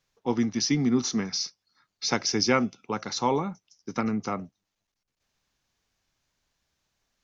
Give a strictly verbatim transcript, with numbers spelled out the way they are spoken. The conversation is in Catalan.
o vint-i-cinc minuts més, sacsejant la cassola de tant en tant.